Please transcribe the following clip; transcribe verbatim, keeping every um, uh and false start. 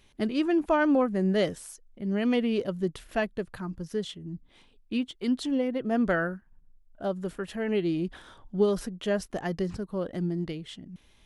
And even far more than this, in remedy of the defective composition, each interrelated member of the fraternity will suggest the identical emendation.